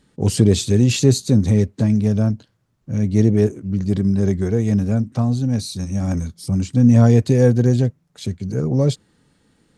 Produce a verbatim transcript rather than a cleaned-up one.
O süreçleri işletsin. Heyetten gelen e, geri be- bildirimlere göre yeniden tanzim etsin. Yani sonuçta nihayete erdirecek şekilde ulaş.